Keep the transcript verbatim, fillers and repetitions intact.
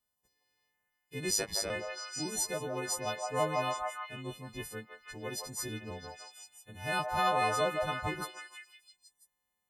In this episode, we'll discover what it's like growing up and looking different to what is considered normal, and how Carly has overcome people...